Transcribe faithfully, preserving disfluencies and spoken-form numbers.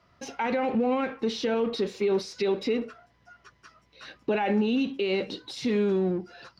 I don't want the show to feel stilted, but I need it to